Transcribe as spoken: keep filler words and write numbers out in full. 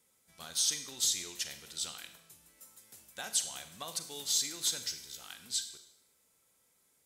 by a single seal chamber design. That's why multiple seal sentry designs with